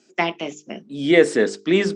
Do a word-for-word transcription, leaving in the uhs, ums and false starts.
that as well. Yes, yes. Please